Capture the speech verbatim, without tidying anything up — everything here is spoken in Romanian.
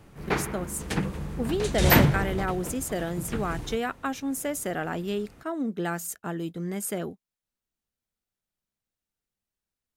Hristos. Cuvintele pe care le auziseră în ziua aceea ajunseseră la ei ca un glas al lui Dumnezeu.